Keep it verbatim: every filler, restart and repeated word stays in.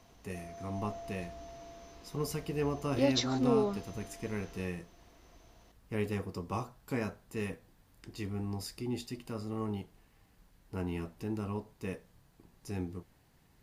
って頑張って、その先でまた平凡だって叩きつけられて、やりたいことばっかやって自分の好きにしてきたはずなのに、何やってんだろうって全部